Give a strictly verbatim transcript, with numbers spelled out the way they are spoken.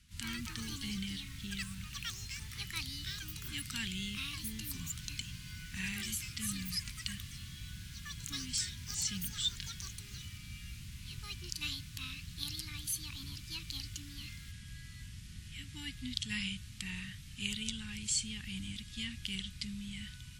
taantuu energiaa, joka liikkuu kohti äärettömyyttä pois sinusta. Ja voit nyt lähettää erilaisia energiakertymiä. Ja voit nyt lähettää erilaisia energiakertymiä